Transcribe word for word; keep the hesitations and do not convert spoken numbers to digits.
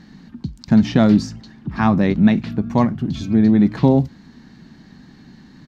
Kind of shows how they make the product, which is really, really cool.